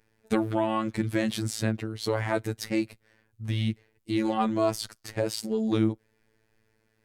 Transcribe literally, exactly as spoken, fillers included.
the wrong convention center, so I had to take the Elon Musk Tesla loop.